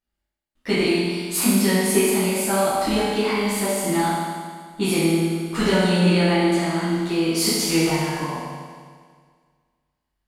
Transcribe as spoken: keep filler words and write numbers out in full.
그들이 생전 세상에서 두렵게 하였었으나 이제는 구덩이에 내려가는 자와 함께 수치를 당하고